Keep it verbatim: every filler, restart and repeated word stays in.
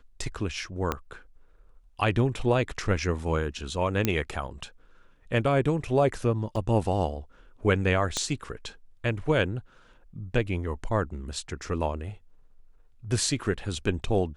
ticklish work. I don't like treasure voyages on any account, and I don't like them above all when they are secret, and when, begging your pardon, Mister Trelawney, the secret has been told